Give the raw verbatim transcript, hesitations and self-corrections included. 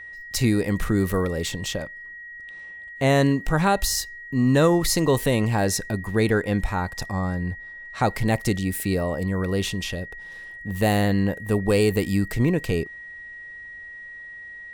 to improve a relationship. And perhaps no single thing has a greater impact on how connected you feel in your relationship than the way that you communicate.